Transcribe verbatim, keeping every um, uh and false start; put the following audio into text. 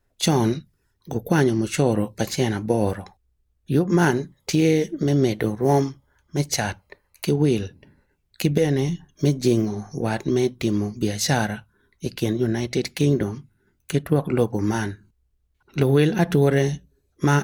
con gukwanyo mucoro pa cent aboro. Yub man tye me medo rwom me cat ki wil ki bene me jingo wat me timo biacara i kin United Kingdom ki twak lobo man. Luwil ature ma